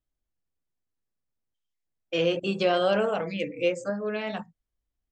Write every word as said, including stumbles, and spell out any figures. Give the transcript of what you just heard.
Eh, y yo adoro dormir. Eso es una de las